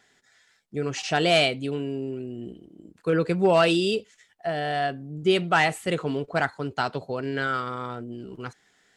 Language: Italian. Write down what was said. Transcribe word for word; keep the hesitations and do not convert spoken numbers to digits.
di uno chalet, di un quello che vuoi, eh, debba essere comunque raccontato con uh, una